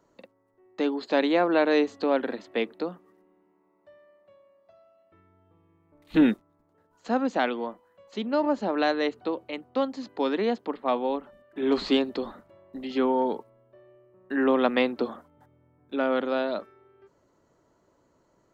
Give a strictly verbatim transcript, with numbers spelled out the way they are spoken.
¿Te gustaría hablar de esto al respecto? Hmm. ¿Sabes algo? Si no vas a hablar de esto, entonces podrías, por favor... Lo siento. Yo... lo lamento. La verdad...